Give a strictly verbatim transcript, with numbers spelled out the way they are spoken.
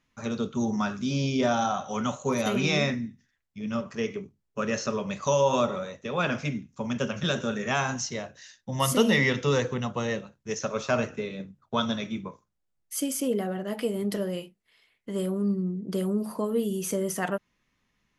el otro tuvo un mal día o no juega Sí, bien y uno cree que podría hacerlo mejor. Este, bueno, en fin, fomenta también la tolerancia, un montón de sí. virtudes que uno puede desarrollar este, jugando en equipo. Sí, sí, la verdad que dentro de, de un, de un hobby se desarrolla.